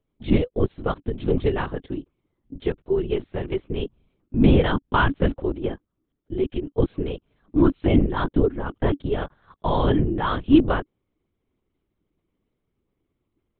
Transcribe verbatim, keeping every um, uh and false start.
مجھے اس وقت جھنجھلاہٹ ہوئی جب کوریئر سروس نے میرا پارسل کھو دیا، لیکن اس نے مجھ سے نہ تو رابطہ کیا اور نہ ہی بات